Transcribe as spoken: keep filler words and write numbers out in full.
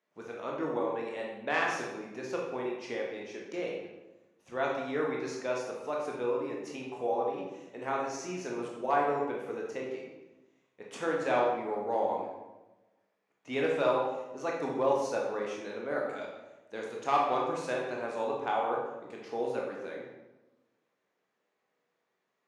with an underwhelming and massively disappointing championship game. Throughout the year, we discussed the flexibility and team quality and how the season was wide open for the taking. It turns out we were wrong. The N F L is like the wealth separation in America. There's the top one percent that has all the power and controls everything.